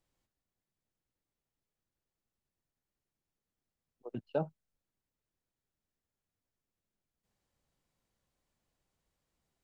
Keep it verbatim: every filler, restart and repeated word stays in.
बहुत अच्छा।